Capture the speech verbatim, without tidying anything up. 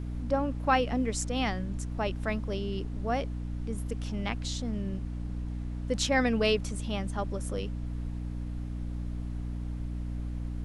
don't quite understand, quite frankly, what is the connection? The chairman waved his hands helplessly.